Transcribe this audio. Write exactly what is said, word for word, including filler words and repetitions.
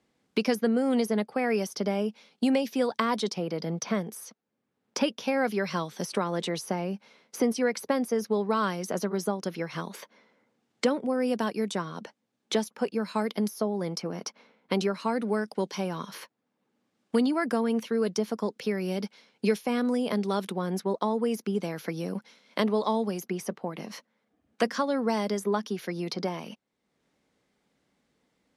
Because the moon is in Aquarius today, you may feel agitated and tense. Take care of your health, astrologers say, since your expenses will rise as a result of your health. Don't worry about your job. Just put your heart and soul into it, and your hard work will pay off. When you are going through a difficult period, your family and loved ones will always be there for you and will always be supportive. The color red is lucky for you today.